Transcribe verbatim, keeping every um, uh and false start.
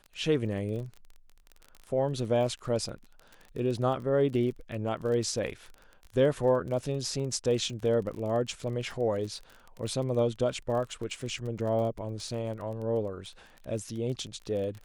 Scheveningen forms a vast crescent. It is not very deep and not very safe. Therefore, nothing is seen stationed there but large Flemish hoys, or some of those Dutch barks which fishermen draw up on the sand on rollers, as the ancients did,